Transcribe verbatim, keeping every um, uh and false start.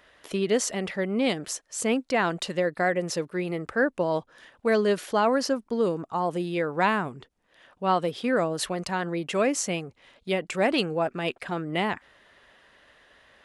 Thetis and her nymphs sank down to their gardens of green and purple, where live flowers of bloom all the year round, while the heroes went on rejoicing, yet dreading what might come next.